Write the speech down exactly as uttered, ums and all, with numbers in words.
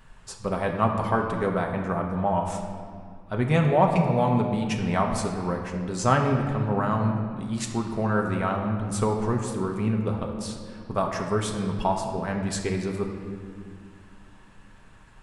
but I had not the heart to go back and drive them off. I began walking along the beach in the opposite direction, designing to come around the eastward corner of the island and so approach the ravine of the huts without traversing the possible ambuscades of the